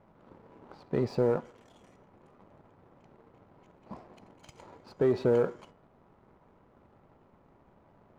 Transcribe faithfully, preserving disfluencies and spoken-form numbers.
spacer, spacer,